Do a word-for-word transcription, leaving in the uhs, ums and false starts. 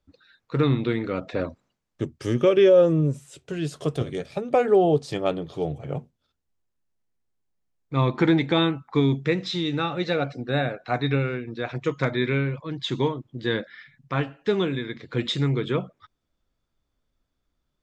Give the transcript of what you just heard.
그런 운동인 것 같아요. 그 불가리안 스플릿 스쿼트 그게 한 발로 진행하는 그건가요? 어, 그러니까 그 벤치나 의자 같은데 다리를 이제 한쪽 다리를 얹히고 이제 발등을 이렇게 걸치는 거죠.